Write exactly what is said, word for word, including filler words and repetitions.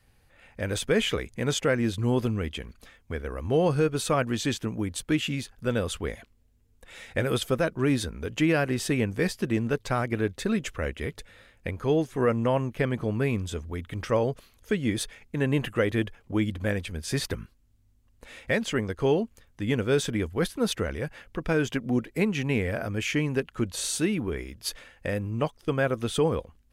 and especially in Australia's northern region, where there are more herbicide-resistant weed species than elsewhere. And it was for that reason that G R D C invested in the Targeted Tillage Project and called for a non-chemical means of weed control for use in an integrated weed management system. Answering the call, the University of Western Australia proposed it would engineer a machine that could see weeds and knock them out of the soil,